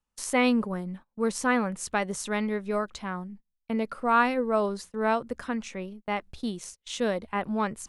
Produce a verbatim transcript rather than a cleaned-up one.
sanguine, were silenced by the surrender of Yorktown, and a cry arose throughout the country that peace should at once